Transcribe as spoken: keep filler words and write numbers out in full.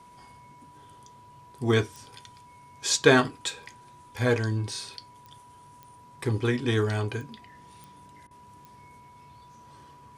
with stamped patterns completely around it.